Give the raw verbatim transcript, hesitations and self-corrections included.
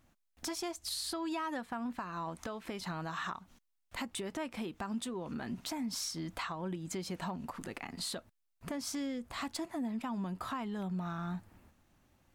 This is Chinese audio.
这些舒压的方法哦都非常的好，它绝对可以帮助我们暂时逃离这些痛苦的感受。但是它真的能让我们快乐吗？